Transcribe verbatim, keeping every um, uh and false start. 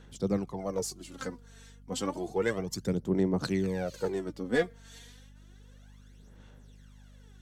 השתדלנו כמובן לעשות בשבילכם מה שאנחנו יכולים, ולהוציא את הנתונים הכי עדכניים וטובים.